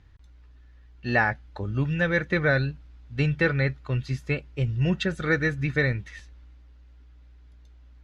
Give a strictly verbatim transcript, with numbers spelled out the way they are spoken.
La columna vertebral de Internet consiste en muchas redes diferentes.